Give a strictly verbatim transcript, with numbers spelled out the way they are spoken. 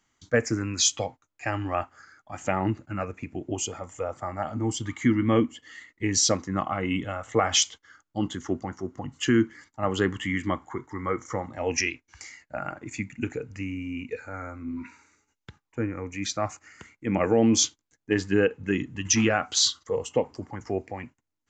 better than the stock camera, I found, and other people also have uh, found that. And also the Q remote is something that I uh, flashed onto four point four point two, and I was able to use my quick remote from L G. Uh, if you look at the um, L G stuff in my ROMs, there's the, the, the G apps for stock four point four point